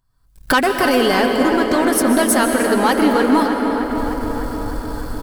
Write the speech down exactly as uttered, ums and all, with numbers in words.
கடற்கரையில குடும்பத்தோட சுண்டல் சாப்பிடுறது மாதிரி வருமா?